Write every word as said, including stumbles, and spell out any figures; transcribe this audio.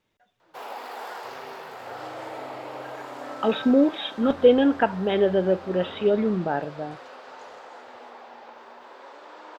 Els murs no tenen cap mena de decoració llombarda.